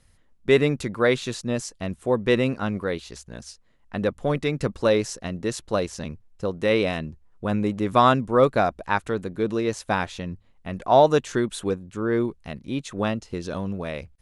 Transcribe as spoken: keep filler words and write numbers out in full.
bidding to graciousness and forbidding ungraciousness, and appointing to place and displacing, till day end, when the divan broke up after the goodliest fashion, and all the troops withdrew, and each went his own way.